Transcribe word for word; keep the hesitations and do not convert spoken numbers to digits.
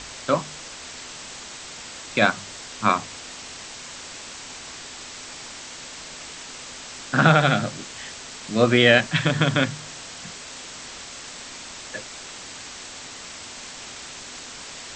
तो क्या? हाँ। वो भी है।